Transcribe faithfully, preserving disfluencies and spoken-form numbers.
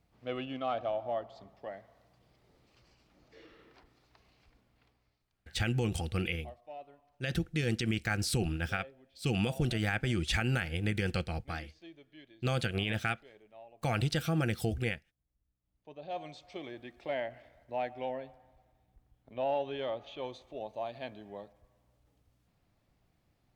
May we unite our hearts in prayer. ชั้นบนของตนเองและทุกเดือนจะมีการสุ่มนะครับสุ่มว่าคุณจะย้ายไปอยู่ชั้นไหนในเดือนต่อๆไปนอกจากนี้นะครับก่อนที่จะเข้ามาในคุกเนี่ย For the heavens truly declare thy glory and all the earth shows forth thy handiwork